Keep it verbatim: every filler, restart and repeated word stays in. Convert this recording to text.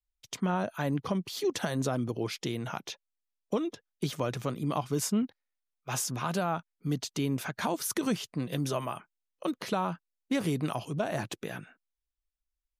mal einen Computer in seinem Büro stehen hat. Und ich wollte von ihm auch wissen, was war da mit den Verkaufsgerüchten im Sommer? Und klar, wir reden auch über Erdbeeren.